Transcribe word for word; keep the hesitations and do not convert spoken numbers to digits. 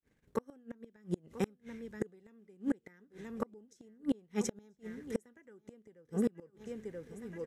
có hơn năm mươi ba nghìn em từ mười lăm đến mười tám, có bốn mươi chín nghìn hai trăm em. Thời gian bắt đầu tiêm từ đầu tháng mười một, tiêm từ đầu tháng mười một.